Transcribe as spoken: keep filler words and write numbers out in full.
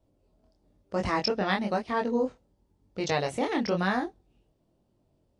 با تعجب به من نگاه کرد و گفت به جلسه انجمن؟